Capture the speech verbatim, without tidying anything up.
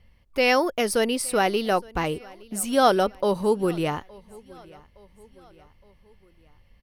তেওঁ এজনী ছোৱালী লগ পায় যি অলপ অহৌবলিয়া।